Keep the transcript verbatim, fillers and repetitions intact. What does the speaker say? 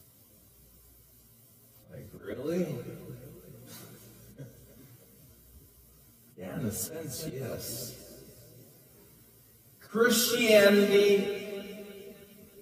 Like, really? Yeah, in a sense, yes. Christianity